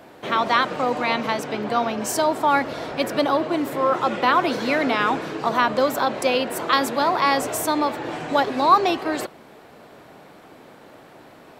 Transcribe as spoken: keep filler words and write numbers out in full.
How that program has been going so far. It's been open for about a year now. I'll have those updates as well as some of what lawmakers